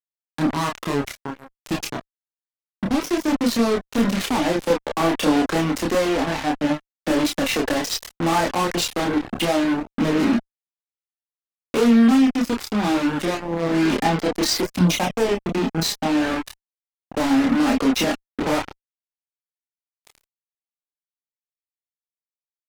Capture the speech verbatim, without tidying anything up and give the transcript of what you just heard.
an Artalk teacher. This is episode twenty-five of Artalk, and today I have a very special guest, my artist friend Jen Marie. In nineteen sixty-nine, Jen Marie entered the Sistine Chapel to be inspired by Michael Jackson's work.